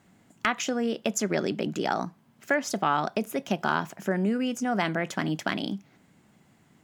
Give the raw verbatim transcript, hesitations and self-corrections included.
Actually, it's a really big deal. First of all, it's the kickoff for New Reads November twenty twenty.